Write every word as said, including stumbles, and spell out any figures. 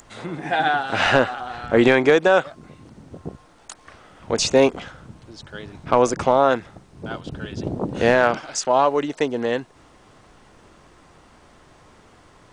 Are you doing good though? Yeah. What you think? This is crazy. How was the climb? That was crazy. Yeah. Swab, what are you thinking, man?